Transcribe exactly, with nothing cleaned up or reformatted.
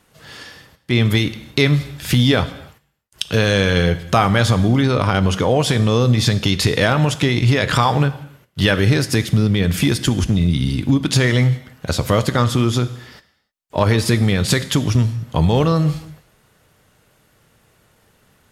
B M W M fire. Øh, der er masser af muligheder. Har jeg måske overset noget? Nissan G T R måske. Her er kravene. Jeg vil helst ikke smide mere end firs tusind i udbetaling, altså førstegangsydelse, og helst ikke mere end seks tusind om måneden.